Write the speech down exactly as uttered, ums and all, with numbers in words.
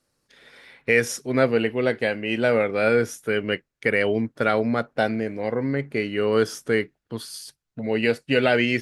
Es una película que a mí, la verdad, este, me creó un trauma tan enorme que yo, este, pues, como yo, yo la vi